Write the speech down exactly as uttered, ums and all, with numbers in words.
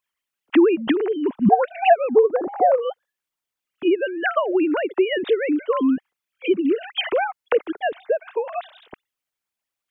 Even now we might be entering some idiot with massive force.